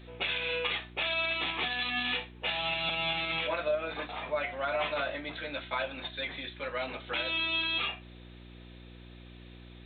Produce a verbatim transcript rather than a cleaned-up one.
One of those, it's like right on the, in between the five and the six, you just put it right on the fret.